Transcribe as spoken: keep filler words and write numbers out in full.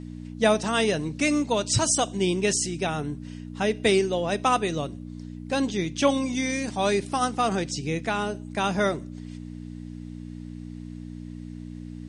猶太人經過七十年嘅時間喺被擄喺巴比倫，跟住終於可以翻翻去自己嘅家家鄉。